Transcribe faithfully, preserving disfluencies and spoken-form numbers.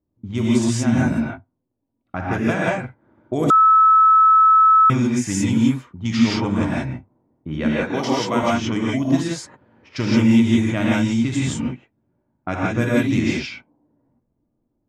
є весняна. А тепер ось синів дійшов до мене. І я також побачив той утиск, що нині єгиптяни тиснуть. А тепер підеш.